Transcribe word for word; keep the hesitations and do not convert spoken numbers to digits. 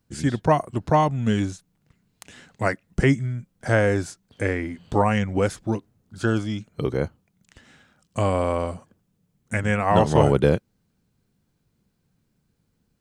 See, the pro the problem is, like, Peyton has a Brian Westbrook jersey. Okay. Uh, and then I Nothing also wrong with that.